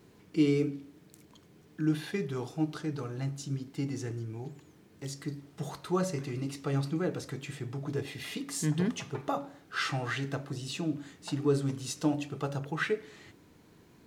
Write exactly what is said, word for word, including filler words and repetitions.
Et le fait de rentrer dans l'intimité des animaux, est-ce que pour toi, ça a été une expérience nouvelle? Parce que tu fais beaucoup d'affûts fixes, mm-hmm. donc tu ne peux pas changer ta position. Si l'oiseau est distant, tu ne peux pas t'approcher.